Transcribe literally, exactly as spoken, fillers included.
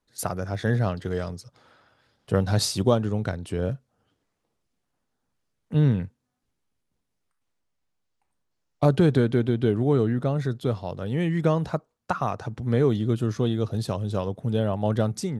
洒在他身上这个样子，就让他习惯这种感觉。嗯。啊，对对对对对，如果有浴缸是最好的，因为浴缸它大，它不没有一个就是说一个很小很小的空间让猫这样进